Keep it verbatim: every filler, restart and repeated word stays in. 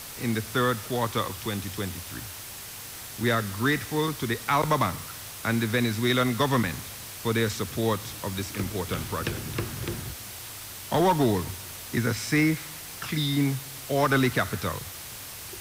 in the third quarter of twenty twenty-three. We are grateful to the Alba Bank and the Venezuelan government for their support of this important project. Our goal is a safe, clean, orderly capital